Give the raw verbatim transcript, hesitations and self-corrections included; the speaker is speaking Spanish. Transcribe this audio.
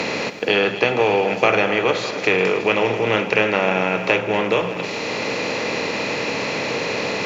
Eh, tengo un par de amigos que, bueno, uno entrena taekwondo